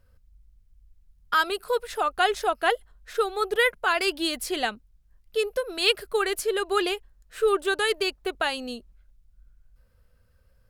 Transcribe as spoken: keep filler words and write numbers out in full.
আমি খুব সকাল সকাল সমুদ্রের পাড়ে গিয়েছিলাম কিন্তু মেঘ করেছিল বলে সূর্যোদয় দেখতে পাইনি।